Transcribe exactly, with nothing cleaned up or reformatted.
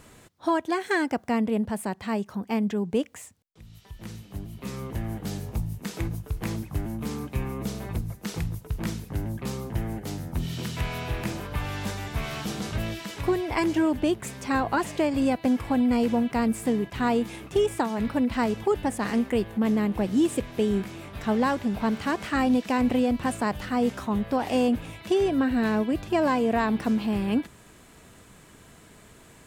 โหดและฮากับการเรียนภาษาไทยของแอนดรูว์ บิกส์คุณแอนดรูว์ บิกส์ชาวออสเตรเลียเป็นคนในวงการสื่อไทยที่สอนคนไทยพูดภาษาอังกฤษมานานกว่ายี่สิบปีเขาเล่าถึงความท้าทายในการเรียนภาษาไทยของตัวเองที่มหาวิทยาลัยรามคำแหง